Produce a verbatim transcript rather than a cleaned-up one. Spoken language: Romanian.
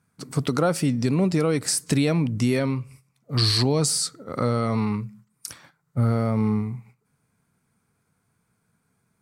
Fotografii de nuntă erau extrem de jos, um, um,